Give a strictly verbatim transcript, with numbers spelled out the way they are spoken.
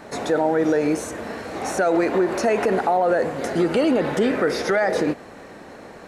Gentle release. So we, we've taken all of that. You're getting a deeper stretch. And